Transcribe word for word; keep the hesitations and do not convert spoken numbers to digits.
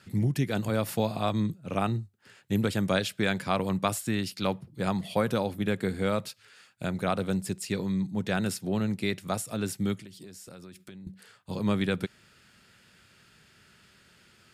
mutig an euer Vorhaben ran. Nehmt euch ein Beispiel an Caro und Basti. Ich glaube, wir haben heute auch wieder gehört, ähm, gerade wenn es jetzt hier um modernes Wohnen geht, was alles möglich ist. Also ich bin auch immer wieder be-